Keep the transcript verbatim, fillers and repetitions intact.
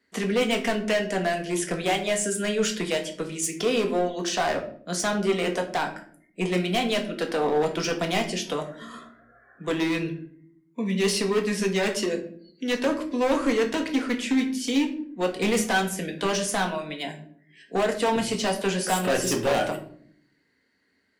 Потребление контента на английском. Я не осознаю, что я типа в языке его улучшаю. На самом деле это так. И для меня нет вот этого вот уже понятия, что блин, у меня сегодня занятие, мне так плохо, я так не хочу идти. Вот, или с танцами, то же самое у меня. У Артема сейчас то же самое. Кстати, со спортом. Да.